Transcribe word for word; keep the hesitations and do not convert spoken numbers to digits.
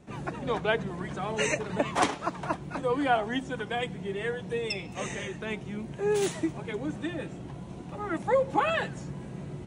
You know, black people reach all the way to the bank. You know, we gotta reach to the bank to get everything. Okay, thank you. Okay, what's this? Oh, fruit punch.